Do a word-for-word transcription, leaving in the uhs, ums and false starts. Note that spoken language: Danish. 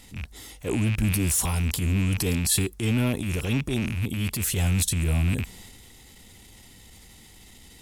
at udbyttet fra en given uddannelse ender i et ringbind i det fjerneste hjørne.